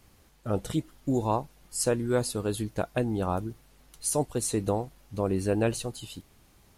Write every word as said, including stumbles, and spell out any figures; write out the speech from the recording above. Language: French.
Un triple hurrah salua ce résultat admirable, sans précédent dans les annales scientifiques.